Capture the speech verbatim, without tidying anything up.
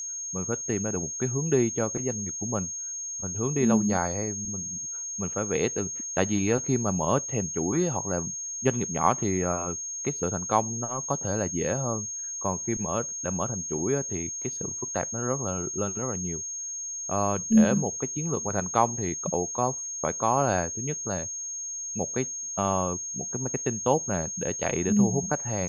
mình phải tìm ra được một cái hướng đi cho cái doanh nghiệp của mình mình hướng đi Ừ. lâu dài hay mình mình phải vẽ từ tại vì á, khi mà mở thèm chuỗi hoặc là doanh nghiệp nhỏ thì ờ, cái sự thành công nó có thể là dễ hơn còn khi mở đã mở thành chuỗi á, thì cái sự phức tạp nó rất là lên rất là nhiều. Ờ, Ừ. để một cái chiến lược mà thành công thì cậu có phải có là thứ nhất là một cái ờ, một cái marketing tốt nè để chạy để Ừ. thu hút khách hàng